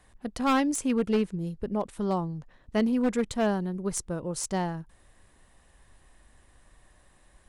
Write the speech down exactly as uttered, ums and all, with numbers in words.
At times he would leave me, but not for long. Then he would return and whisper or stare.